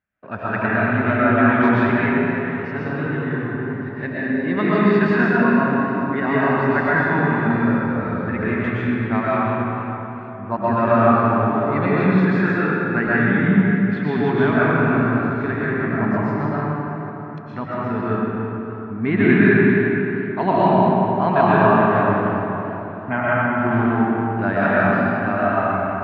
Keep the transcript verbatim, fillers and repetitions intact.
En, en iemand moet zeggen van, ja, straks komen, ben ik even misschien gaan, wat je daar, iemand moet zeggen dat je niet schoon snel hebt, dat de medewerkers allemaal aandelen hebben. Dat je